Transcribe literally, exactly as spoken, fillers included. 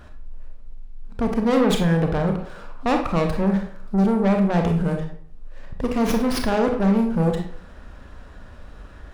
But the neighbors round about all called her Little Red Riding Hood, because of her scarlet riding hood